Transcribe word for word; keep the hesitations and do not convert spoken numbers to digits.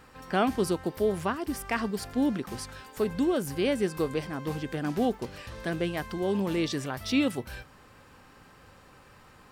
Campos ocupou vários cargos públicos, foi duas vezes governador de Pernambuco, também atuou no Legislativo,